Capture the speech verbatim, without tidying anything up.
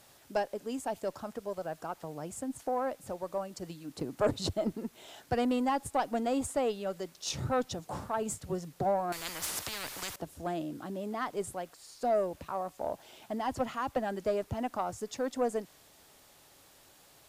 But at least I feel comfortable that I've got the license for it, so we're going to the YouTube version. But I mean, that's like when they say, you know, the Church of Christ was born and the Spirit lit the flame. I mean, that is like so powerful. And that's what happened on the day of Pentecost. The church wasn't